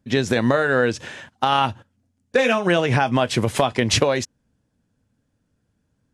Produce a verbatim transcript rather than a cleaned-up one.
judges, they're murderers. Uh, they don't really have much of a fucking choice.